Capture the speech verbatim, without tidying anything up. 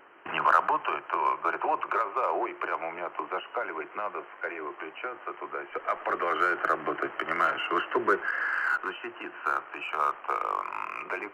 днем работают, то говорят, вот гроза, ой, прямо у меня тут зашкаливает, надо скорее выключаться туда, все, а продолжает работать, понимаешь? Вот чтобы защититься от, еще от э, далеко